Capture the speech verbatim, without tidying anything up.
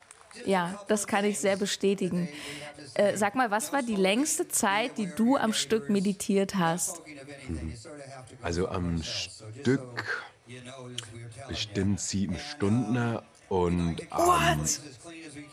Ja, das kann ich sehr bestätigen. Äh, sag mal, was war die längste Zeit, die du am Stück meditiert hast? Mhm. Also am Stück bestimmt sieben Stunden und am,